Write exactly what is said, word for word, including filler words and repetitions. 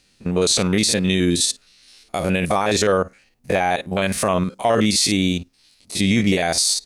was some recent news of an advisor that went from R B C to U B S